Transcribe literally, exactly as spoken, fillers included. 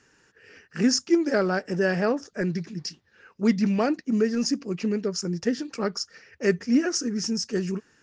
risking their, their health and dignity. We demand emergency procurement of sanitation trucks, a clear servicing schedule,